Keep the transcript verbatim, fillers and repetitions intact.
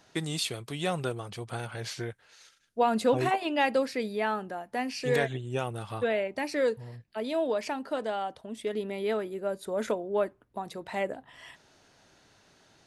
跟你选不一样的网球拍，还是网球拍应该都是一样的，但是应该是一样的哈？对，但是嗯，呃，因为我上课的同学里面也有一个左手握网球拍的，